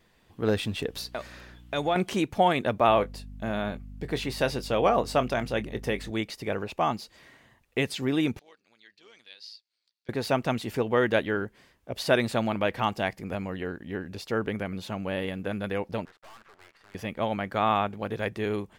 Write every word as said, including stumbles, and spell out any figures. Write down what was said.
relationships. Oh. Uh, one key point about, uh, because she says it so well, sometimes like, it takes weeks to get a response. It's really important when you're doing this, because sometimes you feel worried that you're upsetting someone by contacting them, or you're you're disturbing them in some way, and then they don't respond for weeks. You think, oh my God, what did I do?